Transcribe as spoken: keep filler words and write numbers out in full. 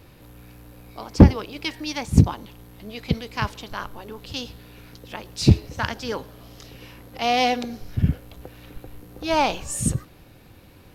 Well, I'll tell you what, you give me this one, and you can look after that one, okay? Right, is that a deal? Um, yes.